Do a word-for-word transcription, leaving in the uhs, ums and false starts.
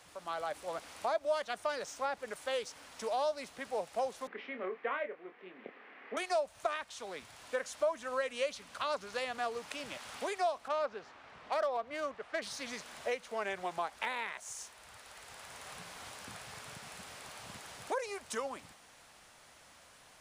for my life for me. I watch, I find a slap in the face to all these people post-Fukushima who died of leukemia. We know factually that exposure to radiation causes A M L leukemia. We know it causes autoimmune deficiencies, H one N one, my ass. What are you doing?